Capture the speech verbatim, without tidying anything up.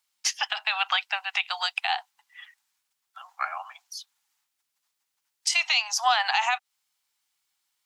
I would like them to take a look at. Well, by all means. Two things. One, I have